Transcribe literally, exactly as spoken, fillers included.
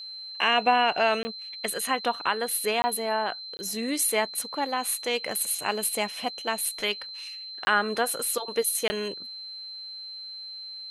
Aber ähm, es ist halt doch alles sehr, sehr süß, sehr zuckerlastig. Es ist alles sehr fettlastig. Ähm, das ist so ein bisschen